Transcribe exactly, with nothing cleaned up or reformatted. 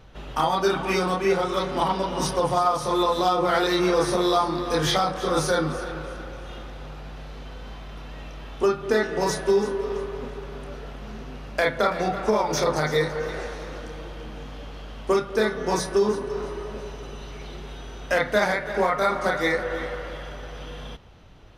আমাদের প্রিয় নবী হযরত মুহাম্মদ মুস্তাফা সাল্লাল্লাহু আলাইহি ওয়াসাল্লাম ইরশাদ করেছেন, প্রত্যেক বস্তুর একটা মুখ্য অংশ থাকে, প্রত্যেক বস্তুর একটা হেডকোয়ার্টার থাকে,